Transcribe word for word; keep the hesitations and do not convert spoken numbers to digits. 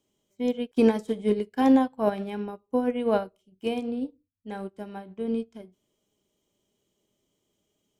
siri kinachojulikana kwa wanyamapori wa kigeni na utamaduni tajiri.